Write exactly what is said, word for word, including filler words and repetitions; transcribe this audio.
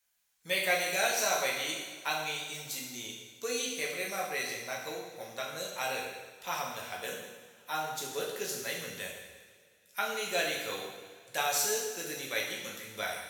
मेकानिकआ जाबायदि आंनि इन्जिननि बै हेब्रे माब्रे जेंनाखौ हमदांनो आरो फाहामनो हादों, आं जोबोद गोजोन्नाय मोन्दों। आंनि गारिखौ दासो गोदोनि बायदि मोनफिनबाय।